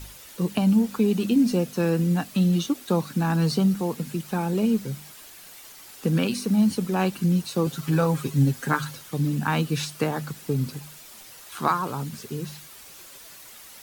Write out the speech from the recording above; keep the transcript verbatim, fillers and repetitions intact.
En hoe kun je die inzetten in je zoektocht naar een zinvol en vitaal leven? De meeste mensen blijken niet zo te geloven in de kracht van hun eigen sterke punten. Faalangst is